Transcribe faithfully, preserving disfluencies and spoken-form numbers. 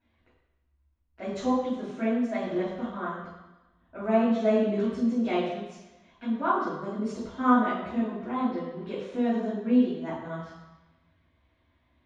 They talked of the friends they had left behind, arranged Lady Middleton's engagements, and wondered whether Mr. Palmer and Colonel Brandon would get further than reading that night.